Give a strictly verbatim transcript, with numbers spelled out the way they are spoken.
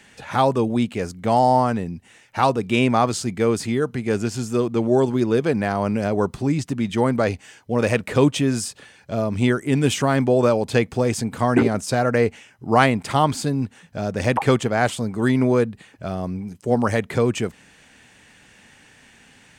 how the week has gone and how the game obviously goes here, because this is the, the world we live in now. And uh, we're pleased to be joined by one of the head coaches um, here in the Shrine Bowl that will take place in Kearney on Saturday, Ryan Thompson, uh, the head coach of Ashland Greenwood, um, former head coach of